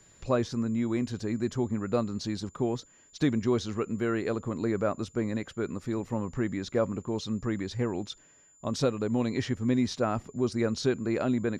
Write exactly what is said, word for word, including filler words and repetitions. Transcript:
place in the new entity. They're talking redundancies, of course. Stephen Joyce has written very eloquently about this, being an expert in the field from a previous government, of course, and previous heralds. On Saturday morning, issue for many staff was the uncertainty only been